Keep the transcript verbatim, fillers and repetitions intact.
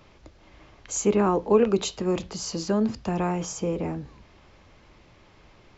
сериал ольга четвертый сезон вторая серия